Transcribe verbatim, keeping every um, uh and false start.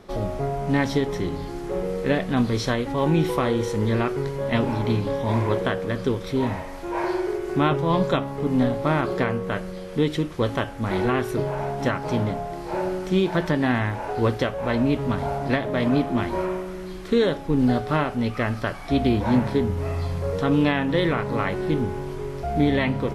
น่าเชื่อถือและนำไปใช้เพราะมีไฟสัญลักษณ์ แอล อี ดี ของหัวตัดและตัวเครื่องมาพร้อมกับคุณภาพการตัดด้วยชุดหัวตัดใหม่ล่าสุดจากทีเน็ตที่พัฒนาหัวจับใบมีดใหม่และใบมีดใหม่เพื่อคุณภาพในการตัดที่ดียิ่งขึ้นทำงานได้หลากหลายขึ้นมีแรงกด